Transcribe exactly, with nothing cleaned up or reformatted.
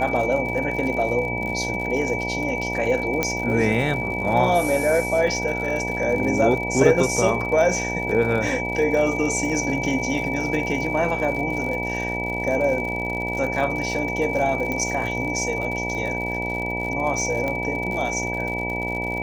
balão, lembra aquele balão surpresa que tinha, que caía doce? Coisa? Lembro, nossa. Oh, melhor parte da festa, cara. Gurizada saia no soco quase. Uhum. Pegar os docinhos, os brinquedinhos, que nem os brinquedinhos mais vagabundos, velho. O cara tocava no chão e quebrava ali uns carrinhos, sei lá o que que era. Nossa, era um tempo massa, cara.